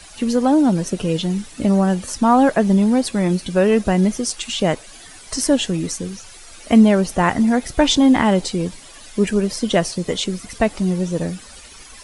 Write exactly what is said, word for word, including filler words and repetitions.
She was alone on this occasion, in one of the smaller of the numerous rooms devoted by Missus Touchett to social uses, and there was that in her expression and attitude which would have suggested that she was expecting a visitor.